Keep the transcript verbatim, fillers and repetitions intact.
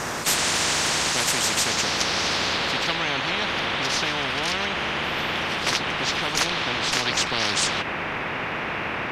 batteries, et cetera. If you come around here, you'll see all the wiring is covered in and it's not exposed.